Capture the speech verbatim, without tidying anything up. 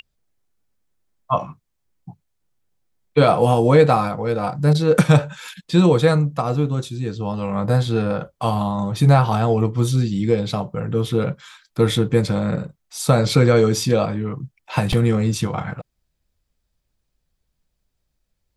啊，对啊，我我也打，我也打，但是其实我现在打的最多其实也是王者荣耀，但是嗯、呃现在好像我都不是一个人上分，都是都是变成算社交游戏了，就喊兄弟们一起玩了。